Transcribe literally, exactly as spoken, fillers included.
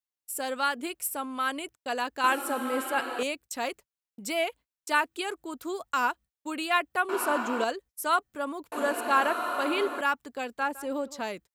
सर्वाधिक सम्मानित कलाकारसभमे सँ एक छथि जे चाक्यर कूथू आ कुडियाट्टम सँ जुड़ल सभ प्रमुख पुरस्कारक पहिल प्राप्तकर्ता सेहो छथि।